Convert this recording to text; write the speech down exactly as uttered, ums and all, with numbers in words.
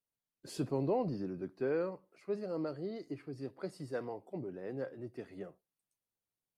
Cependant, disait le docteur, choisir un mari et choisir précisément Combelaine n'était rien.